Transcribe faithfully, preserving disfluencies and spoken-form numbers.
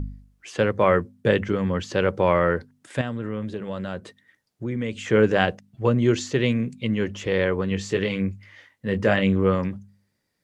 set up our bedroom or set up our family rooms and whatnot, we make sure that when you're sitting in your chair, when you're sitting in a dining room,